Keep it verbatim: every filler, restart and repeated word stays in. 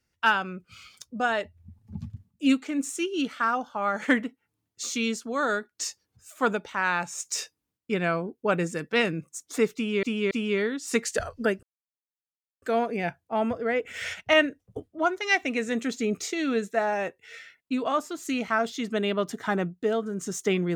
Um, but you can see how hard she's worked for the past, you know, what has it been? fifty years, sixty, like, go, yeah, almost, right? And one thing I think is interesting too is that you also see how she's been able to kind of build and sustain